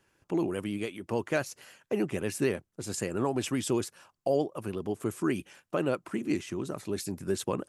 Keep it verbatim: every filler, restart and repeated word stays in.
below wherever you get your podcasts, and you'll get us there. As I say, an anonymous resource, all available for free. Find out previous shows after listening to this one